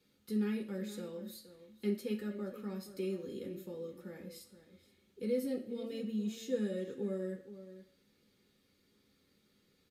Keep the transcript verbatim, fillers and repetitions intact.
deny ourselves, and take up our cross daily and follow Christ. It isn't, well, maybe you should, or